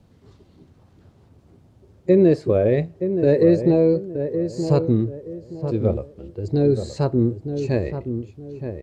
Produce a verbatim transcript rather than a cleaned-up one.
In this way, in this there, way is no, there is no sudden, there is no sudden development. There's no development. sudden There's no change. Sudden change.